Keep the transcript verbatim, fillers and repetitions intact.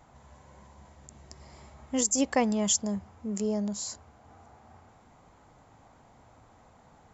жди конечно венус